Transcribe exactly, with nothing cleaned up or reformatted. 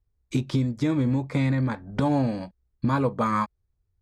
i kin jami mukene madongo ma lubanga